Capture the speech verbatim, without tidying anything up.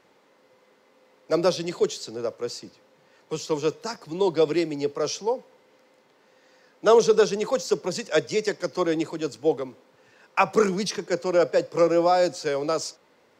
Нам даже не хочется иногда просить, потому что уже так много времени прошло. Нам уже даже не хочется просить о детях, которые не ходят с Богом, о привычках, которые опять прорываются, и у нас